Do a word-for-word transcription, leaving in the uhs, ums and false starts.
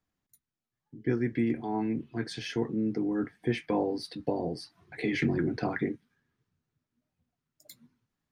Billy B. Ong likes to shorten the word "fishballs" to "balls" occasionally when talking.